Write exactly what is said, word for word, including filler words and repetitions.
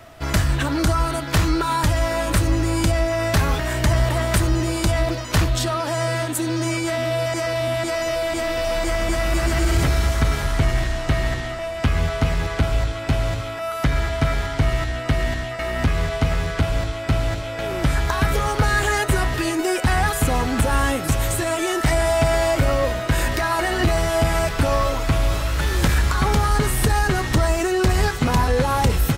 I'm gonna put my hands in the air, hands in the air, put your hands in the air, yeah, yeah, yeah, yeah, yeah, I throw my hands up in the air sometimes, saying ayo, gotta let go. I wanna celebrate and live my life.